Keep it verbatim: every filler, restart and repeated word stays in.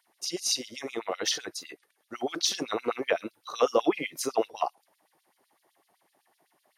机器应用而设计，如智能能源和楼宇自动化。